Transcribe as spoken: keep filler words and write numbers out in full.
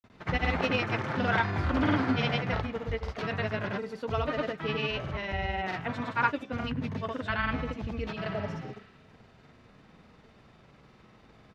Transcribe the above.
perché allora questo blog perché eh, è uno spazio in cui posso veramente sentirmi